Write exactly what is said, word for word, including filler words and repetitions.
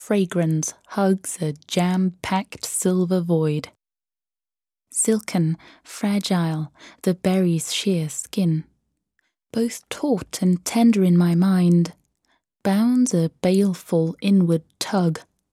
Fragrance hugs a jam-packed silver void. Silken, fragile, the berry's sheer skin, both taut and tender in my mind, bounds a baleful inward tug,